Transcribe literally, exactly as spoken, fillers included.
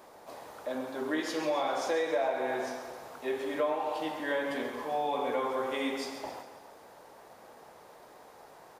And the reason why I say that is, if you don't keep your engine cool and it overheats,